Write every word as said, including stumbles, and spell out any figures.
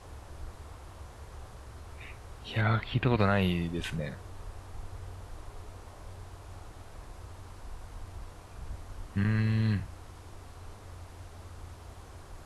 いやー、聞いたことないですね。うーん。